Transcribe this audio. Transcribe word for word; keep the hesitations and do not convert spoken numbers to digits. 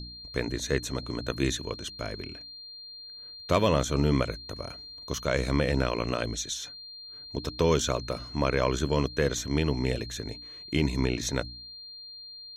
Pentin seitsemänkymmentäviisivuotispäiville. Tavallaan se on ymmärrettävää, koska eihän me enää olla naimisissa. Mutta toisaalta Maria olisi voinut tehdä sen minun mielikseni inhimillisenä